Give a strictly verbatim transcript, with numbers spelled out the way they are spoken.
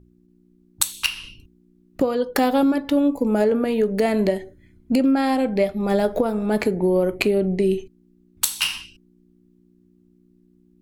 Pol kaka matung kumalo ma Uganda gimaro dek malakwang' makigworo ki odi.